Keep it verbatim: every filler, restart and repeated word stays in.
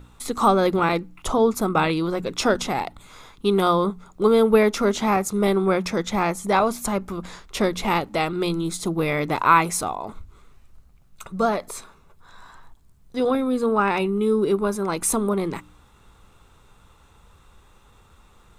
to call it, like when I told somebody, it was like a church hat. You know, women wear church hats, men wear church hats. That was the type of church hat that men used to wear that I saw. But the only reason why I knew it wasn't like someone in the